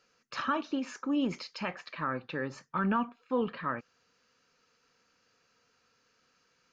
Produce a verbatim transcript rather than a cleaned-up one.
Tightly squeezed text characters are not full characters.